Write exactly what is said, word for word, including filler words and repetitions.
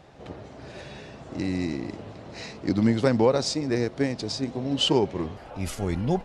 E, e o Domingos vai embora assim, de repente, assim como um sopro. E foi no